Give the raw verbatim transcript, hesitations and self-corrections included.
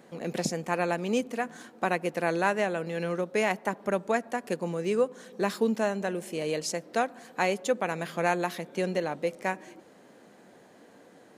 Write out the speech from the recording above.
en presentar a la ministra para que traslade a la Unión Europea estas propuestas que, como digo, la Junta de Andalucía y el sector ha hecho para mejorar la gestión de la pesca.